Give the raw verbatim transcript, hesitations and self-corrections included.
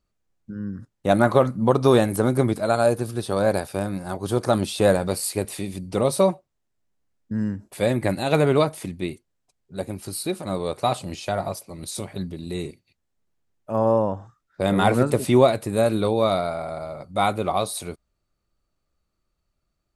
مم. يعني انا كنت برضه، يعني زمان كان بيتقال عليا طفل شوارع، فاهم؟ انا ما كنتش بطلع من الشارع، بس كانت في, في الدراسه، مم. فاهم؟ كان اغلب الوقت في البيت. لكن في الصيف انا ما بطلعش من الشارع اصلا من الصبح بالليل. اه. طب فاهم؟ عارف انت بمناسبة. في وقت ده اللي هو بعد العصر،